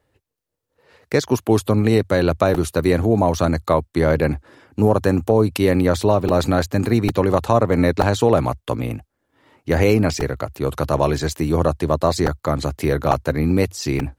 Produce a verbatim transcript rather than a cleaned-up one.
Keskuspuiston liepeillä päivystävien huumausainekauppiaiden, nuorten poikien ja slaavilaisnaisten rivit olivat harvenneet lähes olemattomiin, ja heinäsirkat, jotka tavallisesti johdattivat asiakkaansa Tiergartenin metsiin,